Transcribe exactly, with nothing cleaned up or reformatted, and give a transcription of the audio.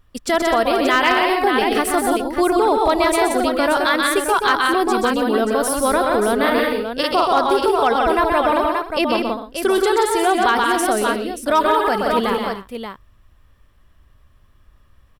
ଇଚର ପରେ ନାରାୟଣଙ୍କ ଲେଖା ସବୁ ପୂର୍ବ ଉପନ୍ୟାସ ଗୁଡ଼ିକର ଆଂଶିକ ଆତ୍ମଜୀବନୀମୂଳକ ସ୍ୱର ତୁଳନାରେ ଏକ ଅଧିକ କଳ୍ପନାପ୍ରବଣ ଏବଂ ସୃଜନଶୀଳ ବାହ୍ୟ ଶୈଳୀ ଗ୍ରହଣ କରିଥିଲା।